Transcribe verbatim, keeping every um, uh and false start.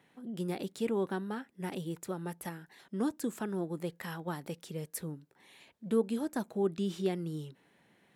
nginya ĩkĩrũgama na ĩgĩtua mata, no Tufa no gũtheka wathekire tu. Ndũngĩhota kũndihia niĩ.